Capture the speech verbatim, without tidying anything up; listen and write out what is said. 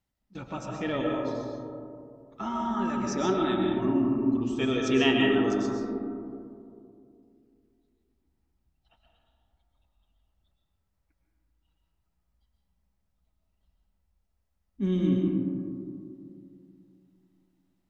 Los pasajeros. Ah, la que se van en un crucero de cien años, una cosa así. Mm.